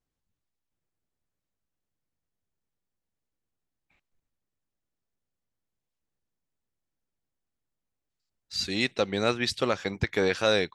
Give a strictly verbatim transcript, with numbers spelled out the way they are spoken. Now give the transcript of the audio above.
Sí, también has visto la gente que deja de